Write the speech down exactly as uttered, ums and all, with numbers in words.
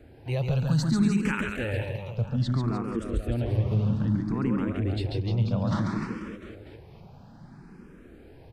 Per questioni di carte. Capisco la frustrazione che vengono dagli imprenditori, ma anche dei cittadini che a volte